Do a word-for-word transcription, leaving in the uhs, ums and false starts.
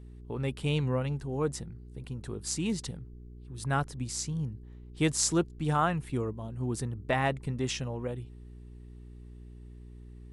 But when they came running towards him, thinking to have seized him, he was not to be seen. He had slipped behind Furibon, who was in bad condition already.